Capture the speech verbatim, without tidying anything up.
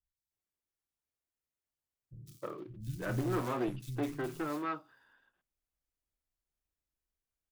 Ya bilmiyorum abi, ikisi de kötü ama